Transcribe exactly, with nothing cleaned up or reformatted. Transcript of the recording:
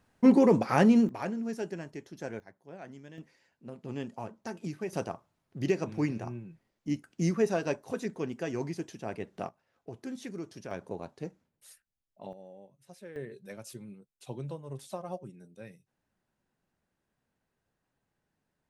골고루 많은 많은 회사들한테 투자를 할 거야? 아니면은 너, 너는 아, 딱 이 회사다. 미래가 보인다. 음, 이, 이 회사가 커질 거니까 여기서 투자하겠다. 어떤 식으로 투자할 것 같아? 어, 사실 내가 지금 적은 돈으로 투자를 하고 있는데,